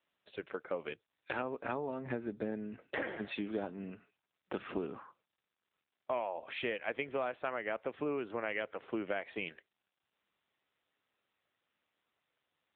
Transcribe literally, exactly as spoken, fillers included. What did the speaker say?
tested for COVID. How how long has it been since you've gotten the flu? Oh, shit. I think the last time I got the flu is when I got the flu vaccine.